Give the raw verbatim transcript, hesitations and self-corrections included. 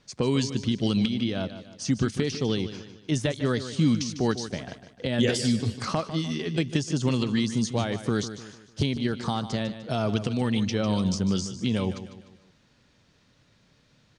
expose the people in media superficially is that you're a huge sports fan, and yes. that you like this is one of the reasons why I first came to your content uh, with the Morning Jones and was, you know,